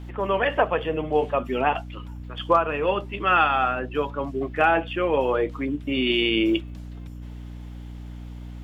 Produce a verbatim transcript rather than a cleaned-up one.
Secondo me sta facendo un buon campionato, la squadra è ottima, gioca un buon calcio e quindi